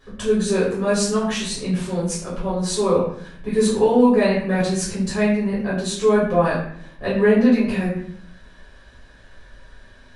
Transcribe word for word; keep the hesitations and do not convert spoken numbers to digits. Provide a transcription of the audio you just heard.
to exert the most noxious influence upon the soil, because all organic matters contained in it are destroyed by it and rendered incapable